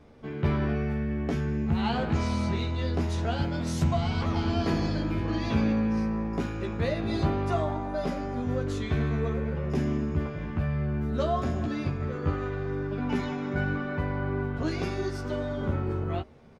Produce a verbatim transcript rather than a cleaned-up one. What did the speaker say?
I've seen you trying to smile and please, and baby, don't make what you were. Lonely girl, please don't.